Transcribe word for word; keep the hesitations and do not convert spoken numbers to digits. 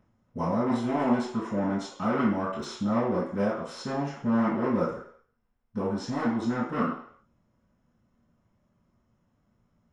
While I was doing this performance, I remarked a smell like that of singed horn or leather, though his hand was not burnt.